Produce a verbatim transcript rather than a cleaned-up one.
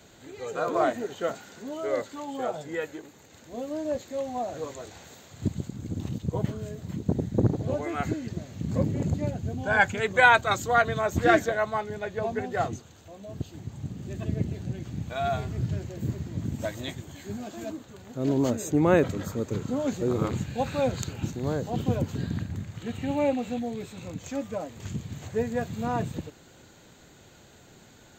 Давай, все, все, сейчас едем. Волыночка у вас. Оп. Оп. Так, ребята, с вами на связи Роман Винодел Бердянск. Помолчи. Нет никаких рыб. Да. Так, не... А ну на, снимает он, смотри. Друзі, по-перше, по-перше, відкриваємо зимовий сезон. Що далі? дев'ятнадцяте.